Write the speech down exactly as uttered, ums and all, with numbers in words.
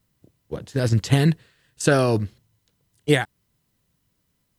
what, two thousand ten. So yeah,